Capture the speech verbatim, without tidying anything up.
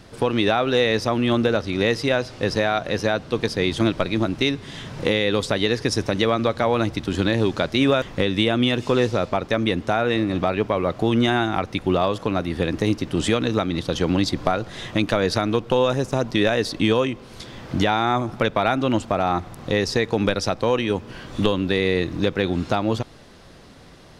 Formidable esa unión de las iglesias, ese, ese acto que se hizo en el parque infantil, eh, los talleres que se están llevando a cabo en las instituciones educativas. El día miércoles la parte ambiental en el barrio Pablo Acuña, articulados con las diferentes instituciones, la administración municipal encabezando todas estas actividades, y hoy ya preparándonos para ese conversatorio donde le preguntamos a